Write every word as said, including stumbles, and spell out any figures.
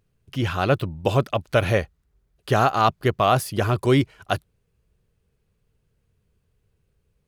کی حالت بہت ابتر ہے۔ کیا آپ کے پاس یہاں کوئی